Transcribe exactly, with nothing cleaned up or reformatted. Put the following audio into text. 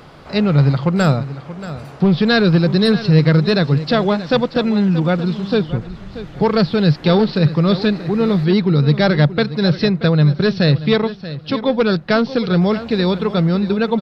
En horas de la jornada, funcionarios de la Tenencia de Carretera Colchagua se apostaron en el lugar del suceso. Por razones que aún se desconocen, uno de los vehículos de carga perteneciente a una empresa de fierros chocó por alcance el remolque de otro camión de una compañía.